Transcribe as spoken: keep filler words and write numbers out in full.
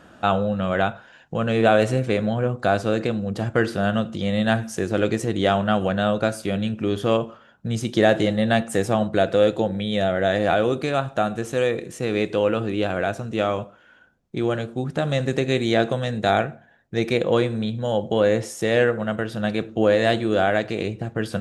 a uno, ¿verdad? Bueno, y a veces vemos los casos de que muchas personas no tienen acceso a lo que sería una buena educación, incluso ni siquiera tienen acceso a un plato de comida, ¿verdad? Es algo que bastante se, se ve todos los días, ¿verdad, Santiago? Y bueno, justamente te quería comentar de que hoy mismo puedes ser una persona que puede ayudar a que estas personas